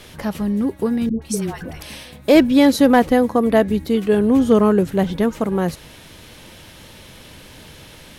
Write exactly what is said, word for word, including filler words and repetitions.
Qu'avons-nous au menu ce matin? Eh bien, ce matin, comme d'habitude, nous aurons le flash d'information.